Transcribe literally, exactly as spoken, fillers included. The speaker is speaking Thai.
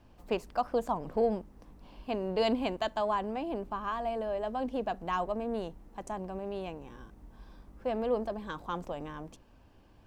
ฟิสก็คือสองทุ่มเห็นเดือนเห็นแต่ตะวันไม่เห็นฟ้าอะไรเลยแล้วบางทีแบบดาวก็ไม่มีพระจันทร์ก็ไม่มีอย่างเงี้ยคือยังไม่รู้จะไปหาความสวยงาม